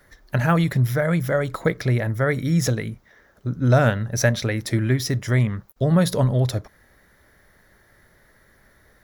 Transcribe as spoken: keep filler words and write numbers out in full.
and how you can very, very quickly and very easily learn, essentially, to lucid dream almost on autopilot.